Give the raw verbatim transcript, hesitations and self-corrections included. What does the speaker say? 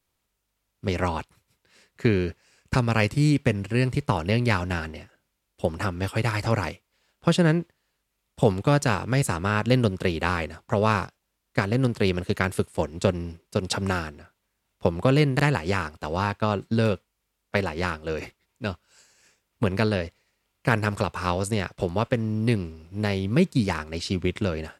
ไม่รอดคือทำอะไรที่เป็นเรื่องที่ต่อเนื่องยาวนานเนี่ยผมทำไม่ค่อยได้เท่าไหร่เพราะฉะนั้นผมก็จะไม่สามารถเล่นดนตรีได้นะเพราะว่าการเล่นดนตรีมันคือการฝึกฝนจนจนชำนาญนะผมก็เล่นได้หลายอย่างแต่ว่าก็เลิกไปหลายอย่างเลยเนาะเหมือนกันเลยการทำ Clubhouse เนี่ยผมว่าเป็นหนึ่งในไม่กี่อย่างในชีวิตเลยนะ